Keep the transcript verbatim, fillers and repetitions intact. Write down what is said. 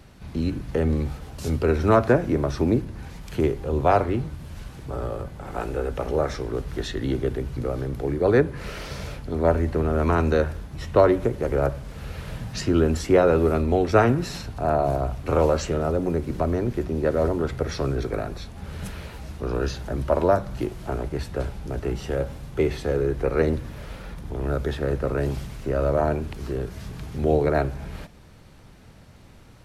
I hem, hem pres nota i hem assumit que el barri, a banda de parlar sobre el que seria aquest equipament polivalent, el barri té una demanda històrica que ha quedat silenciada durant molts anys, eh, relacionada amb un equipament que tingui a veure amb les persones grans. Aleshores, hem parlat que en aquesta mateixa peça de terreny, una peça de terreny que hi ha davant, de, molt gran,